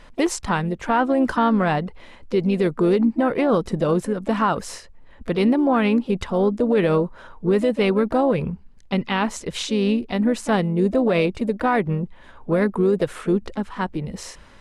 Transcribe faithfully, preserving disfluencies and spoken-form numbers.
This time the traveling comrade did neither good nor ill to those of the house. But in the morning he told the widow whither they were going, and asked if she and her son knew the way to the garden where grew the fruit of happiness.